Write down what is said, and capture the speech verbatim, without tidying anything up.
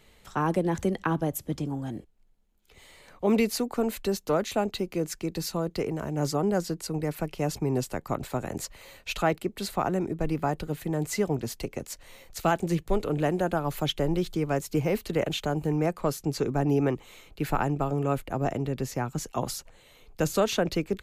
Frage nach den Arbeitsbedingungen. Um die Zukunft des Deutschlandtickets geht es heute in einer Sondersitzung der Verkehrsministerkonferenz. Streit gibt es vor allem über die weitere Finanzierung des Tickets. Zwar hatten sich Bund und Länder darauf verständigt, jeweils die Hälfte der entstandenen Mehrkosten zu übernehmen. Die Vereinbarung läuft aber Ende des Jahres aus. Das Deutschlandticket